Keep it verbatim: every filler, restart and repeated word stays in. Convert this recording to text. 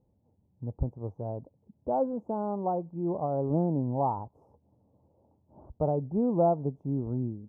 And the principal said, "Doesn't sound like you are learning lots, but I do love that you read."